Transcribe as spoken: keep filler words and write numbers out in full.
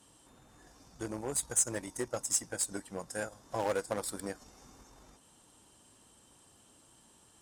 De nombreuses personnalités participent à ce documentaire en relatant leurs souvenirs.